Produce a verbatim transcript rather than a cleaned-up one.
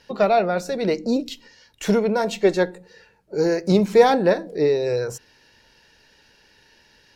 Bu karar verse bile ilk tribünden çıkacak e, infialle e,